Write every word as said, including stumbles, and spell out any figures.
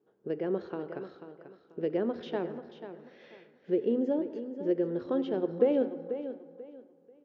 וגם אחר כך, וגם עכשיו. ועם זאת, זה גם נכון שהרבה יותר